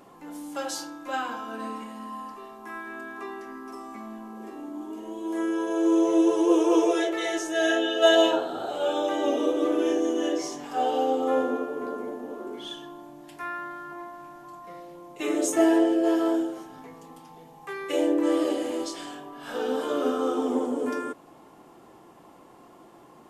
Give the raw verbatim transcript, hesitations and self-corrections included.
Fuss about it. Ooh, and is there love in this house? Is there love in this house?